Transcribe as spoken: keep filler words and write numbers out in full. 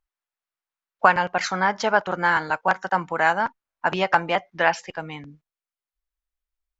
Quan el personatge va tornar en la quarta temporada, havia canviat dràsticament.